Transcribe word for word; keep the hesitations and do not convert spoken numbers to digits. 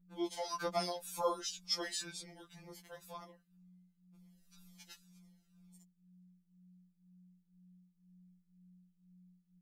We'll talk about first traces and working with Profiler.